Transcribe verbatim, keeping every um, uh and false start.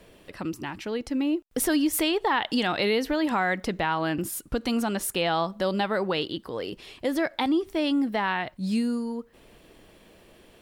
it comes naturally to me. So you say that, you know, it is really hard to balance, put things on a scale. They'll never weigh equally. Is there anything that you